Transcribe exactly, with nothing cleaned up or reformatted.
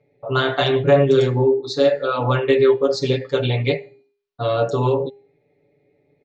अपना time frame जो है वो उसे वन डे के ऊपर सिलेक्ट कर लेंगे। अ, तो